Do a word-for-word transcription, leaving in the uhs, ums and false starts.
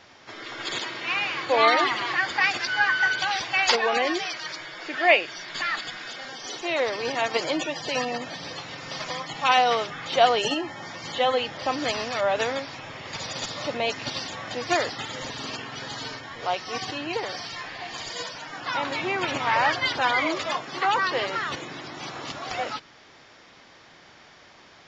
Four. The woman to great. Here we have an interesting pile of jelly, jelly something or other, to make dessert, like we see here. And here we have some sausage.